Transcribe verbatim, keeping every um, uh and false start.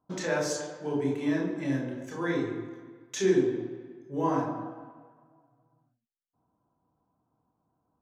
Test will begin in three, two, one.